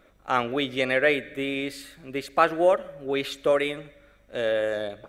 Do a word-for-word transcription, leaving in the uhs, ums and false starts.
and we generate this, this password, we store it uh,